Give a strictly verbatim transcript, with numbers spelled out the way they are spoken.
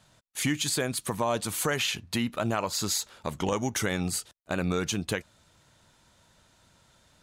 FutureSense provides a fresh, deep analysis of global trends and emergent tech.